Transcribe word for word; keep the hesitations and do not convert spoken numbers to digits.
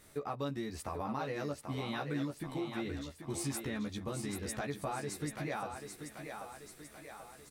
A bandeira estava amarela e em abril ficou verde. O sistema de bandeiras tarifárias foi criado.